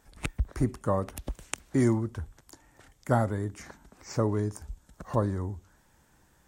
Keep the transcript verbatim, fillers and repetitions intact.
pibgod, uwd, garej, llywydd, hoyw,